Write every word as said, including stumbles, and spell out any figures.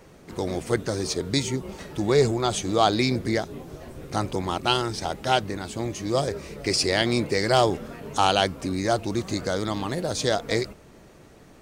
Con ofertas de servicio, tú ves una ciudad limpia, tanto Matanzas, Cárdenas, son ciudades que se han integrado a la actividad turística de una manera, o sea, es